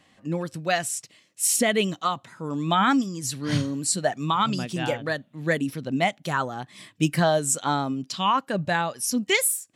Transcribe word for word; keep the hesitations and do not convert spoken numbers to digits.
Northwest setting up her mommy's room so that mommy oh can God. get re- ready for the Met Gala because um, talk about, so this,